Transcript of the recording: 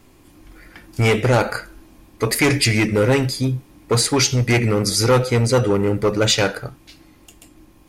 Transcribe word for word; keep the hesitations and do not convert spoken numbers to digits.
Nie brak! — potwierdził jednoręki, posłusznie biegnąc wzrokiem za dłonią Podlasiaka.